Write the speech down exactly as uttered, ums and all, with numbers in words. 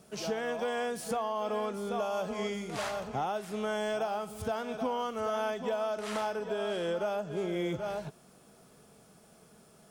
عاشق ساراللهی عزم رفتن کن اگر مرد رهی